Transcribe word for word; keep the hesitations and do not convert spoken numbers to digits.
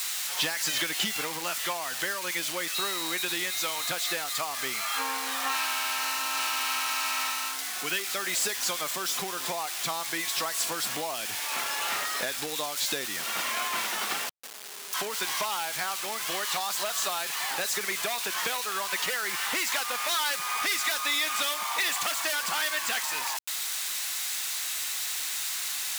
Jackson's going to keep it over left guard, barreling his way through into the end zone. Touchdown, Tom Bean. With eight thirty-six on the first quarter clock, Tom Bean strikes first blood at Bulldog Stadium. Fourth and five, Hound going for it, toss left side. That's going to be Dalton Felder on the carry. He's got the five, he's got the end zone. It is touchdown time in Texas.